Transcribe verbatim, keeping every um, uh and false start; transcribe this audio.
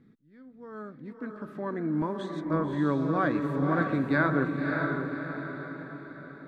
You were, you've been performing most of your life, from what I can gather.